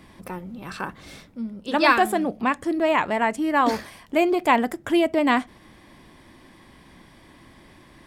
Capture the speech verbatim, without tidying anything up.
กันเนี่ยค่ะแล้วมันก็สนุกมากขึ้นด้วยอ่ะเวลาที่เราเล่นด้วยกันแล้วก็เครียดด้วยนะ